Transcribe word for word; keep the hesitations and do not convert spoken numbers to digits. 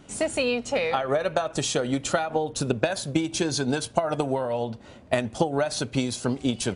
To see you too. I read about the show. You travel to the best beaches in this part of the world and pull recipes from each of them.